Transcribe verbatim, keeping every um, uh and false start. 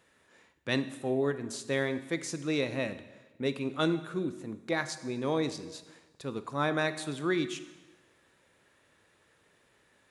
Bent forward and staring fixedly ahead, making uncouth and ghastly noises, till the climax was reached.